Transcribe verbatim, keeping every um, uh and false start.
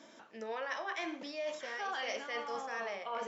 no lah what M B S sia it's at Sentosa leh